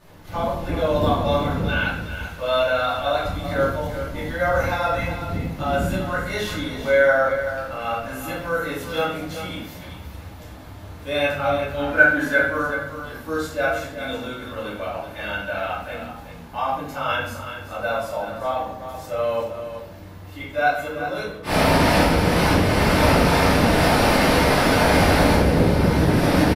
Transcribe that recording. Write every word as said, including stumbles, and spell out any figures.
Probably go a lot longer than that, but uh, I like to be careful. If you're ever having a zipper issue where uh, the zipper is jumping teeth, then I would open up your zipper. Your first step should be to lube it really well, and, uh, and oftentimes uh, that'll solve the problem. So keep that zipper lubed.